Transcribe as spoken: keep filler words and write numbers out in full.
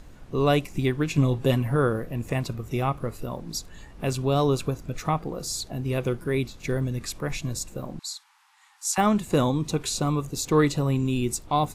like the original Ben-Hur and Phantom of the Opera films, as well as with Metropolis and the other great German expressionist films. Sound film took some of the storytelling needs off